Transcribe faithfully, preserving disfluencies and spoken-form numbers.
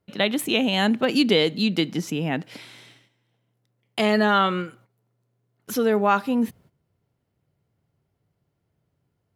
Did I just see a hand? But you did. You did just see a hand. And um, so they're walking.